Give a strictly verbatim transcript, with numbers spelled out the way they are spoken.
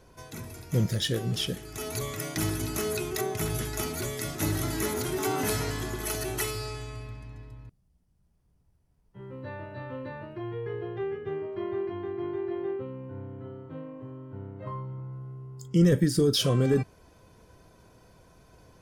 منتشر میشه. این اپیزود شامل